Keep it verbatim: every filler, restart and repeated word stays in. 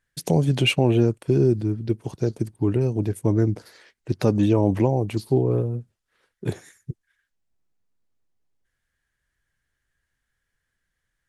juste envie de changer un peu, de, de porter un peu de couleur, ou des fois même de t'habiller en blanc. Du coup, euh,